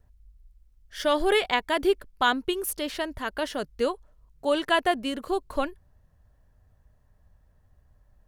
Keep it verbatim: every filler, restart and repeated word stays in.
শহরে একাধিক pumping station থাকা সত্ত্বেও কলকাতা দীর্ঘক্ষণ